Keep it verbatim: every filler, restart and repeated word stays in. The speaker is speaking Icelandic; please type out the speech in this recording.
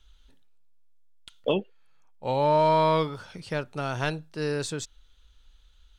oh. og hérna hendi þessu